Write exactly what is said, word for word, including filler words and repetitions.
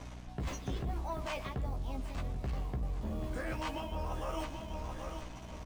Keep him on red, I don't answer. Hey, mama, mama,